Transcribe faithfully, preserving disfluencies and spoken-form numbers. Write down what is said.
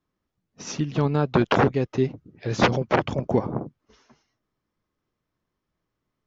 S'il y en a de trop gâtées, elles seront pour Tronquoy.